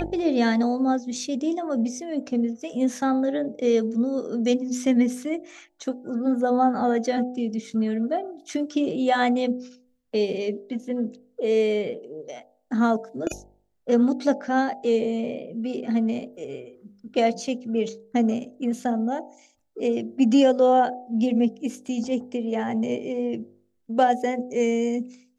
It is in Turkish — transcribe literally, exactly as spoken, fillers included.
Olabilir, yani, olmaz bir şey değil ama bizim ülkemizde insanların, eee, bunu benimsemesi çok uzun zaman alacak diye düşünüyorum ben. Çünkü, yani, eee, bizim, eee, halkımız, eee, mutlaka, eee, bir, hani, eee, gerçek bir, hani, insanla, eee, bir diyaloğa girmek isteyecektir. Yani, eee, bazen, eee